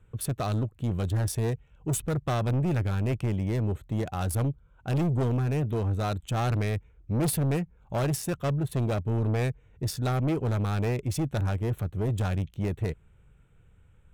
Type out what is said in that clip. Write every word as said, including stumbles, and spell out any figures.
سے تعلق کی وجہ سے اس پر پابندی لگانے کے لیے مفتی اعظم علی گوما نے دو ہزار چار میں مصر میں اور اس سے قبل سنگاپور میں اسلامی علماء نے اسی طرح کے فتوے جاری کیے تھے۔